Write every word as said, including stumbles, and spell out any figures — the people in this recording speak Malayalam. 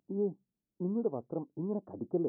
നിങ്ങളുടെ വസ്ത്രം ഇങ്ങനെ കടിക്കല്ലേ.